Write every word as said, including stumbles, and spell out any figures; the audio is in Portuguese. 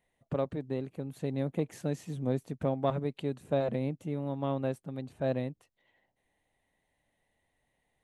próprio dele, que eu não sei nem o que que são esses molhos. Tipo, é um barbecue diferente e uma maionese também diferente.